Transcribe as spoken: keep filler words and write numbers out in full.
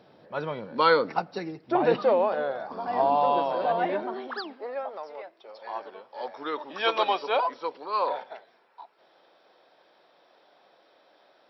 마지막 연애. 마연. 갑자기. 좀 마연. 됐죠. 예. 마연. 아, 좀 됐어요. 마연. 일 년 넘었죠. 아, 그래요? 아, 그래요? 일 년 넘었어요? 있었, 있었구나.